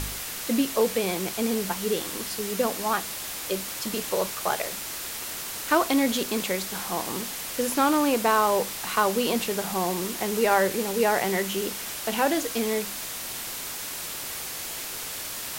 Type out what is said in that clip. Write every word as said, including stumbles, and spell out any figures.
to be open and inviting, so you don't want it to be full of clutter. How energy enters the home, because it's not only about how we enter the home, and we are, you know, we are energy, but how does energy